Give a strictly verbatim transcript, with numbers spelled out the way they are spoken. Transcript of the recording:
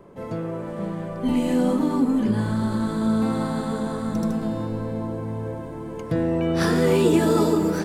还有